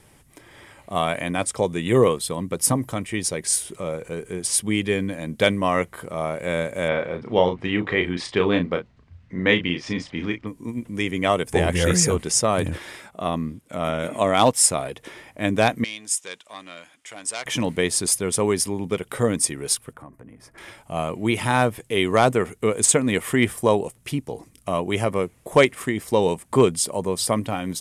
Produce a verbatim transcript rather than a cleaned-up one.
Uh, and that's called the Eurozone. But some countries like uh, uh, Sweden and Denmark, uh, uh, uh, well, the U K, who's still in, but maybe seems to be le- leaving out if they Bulgaria. actually so decide, yeah. um, uh, are outside. And that means that on a transactional basis, there's always a little bit of currency risk for companies. Uh, we have a rather, uh, certainly a free flow of people. Uh, we have a quite free flow of goods, although sometimes